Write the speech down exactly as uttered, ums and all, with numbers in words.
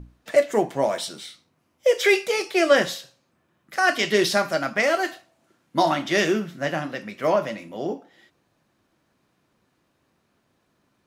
Petrol prices. It's ridiculous. Can't you do something about it? Mind you, they don't let me drive anymore.